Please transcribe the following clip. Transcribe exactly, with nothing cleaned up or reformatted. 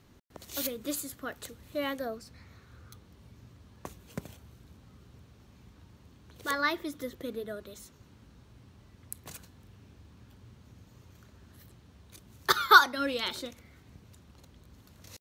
Okay, this is part two. Here I goes. My life is dependent on this. No reaction.